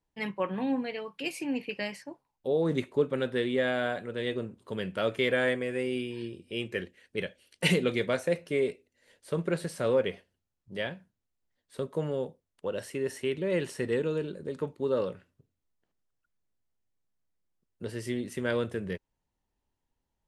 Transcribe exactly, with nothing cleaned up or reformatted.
¿Tienen por número? ¿Qué significa eso? Uy, disculpa, no te había, no te había con- comentado que era A M D y, e Intel. Mira, lo que pasa es que son procesadores, ¿ya? Son como, por así decirlo, el cerebro del, del computador. No sé si, si me hago entender.